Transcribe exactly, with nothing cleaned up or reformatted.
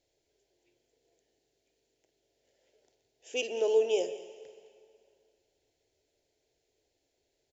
фильм на луне